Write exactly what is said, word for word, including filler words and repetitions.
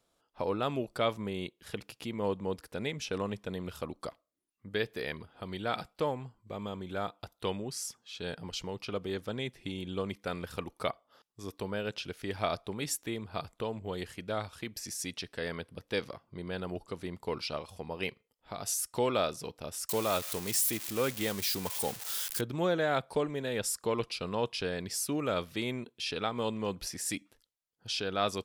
העולם מורכב מחלקיקים מאוד מאוד קטנים שלא ניתנים לחלוקה. בהתאם, המילה אטום באה מהמילה אטומוס, שהמשמעות שלה ביוונית היא לא ניתן לחלוקה. זאת אומרת שלפי האטומיסטים, האטום הוא היחידה הכי בסיסית שקיימת בטבע, ממנה מורכבים כל שאר החומרים. האסכולה הזאת, האסכולה האטומיסטית, לא הגיעה משום מקום. קדמו אליה כל מיני אסכולות שונות שניסו להבין שאלה מאוד מאוד בסיסית. השאלה הזאת